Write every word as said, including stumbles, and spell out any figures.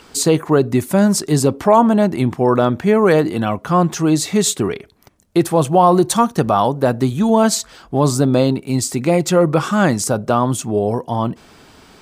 Sacred defense is a prominent, important period in our country's history. It was widely talked about that the U S was the main instigator behind Saddam's war on